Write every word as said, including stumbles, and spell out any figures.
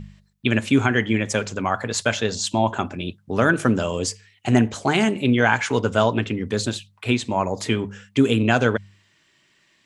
even a few hundred units out to the market, especially as a small company, learn from those, and then plan in your actual development in your business case model to do another